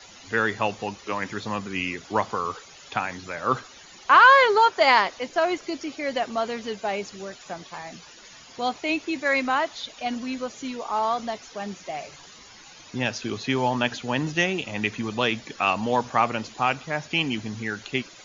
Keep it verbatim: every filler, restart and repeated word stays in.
very helpful going through some of the rougher times there. I love that. It's always good to hear that mother's advice works sometimes. Well, thank you very much, and we will see you all next Wednesday. Yes, we will see you all next Wednesday, and if you would like uh, more Providence podcasting, you can hear Kate